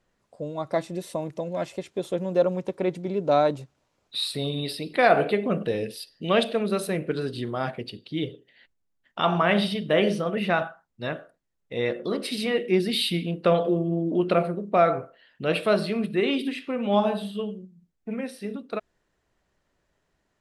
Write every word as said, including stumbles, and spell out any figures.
com a caixa de som. Então, eu acho que as pessoas não deram muita credibilidade. Sim, sim. Cara, o que acontece? Nós temos essa empresa de marketing aqui há mais de dez anos já, né? É, antes de existir, então, o, o tráfego pago. Nós fazíamos desde os primórdios o comecinho do